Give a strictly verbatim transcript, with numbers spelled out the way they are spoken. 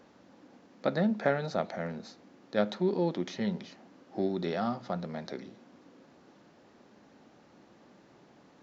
but then parents are parents they are too old to change who they are fundamentally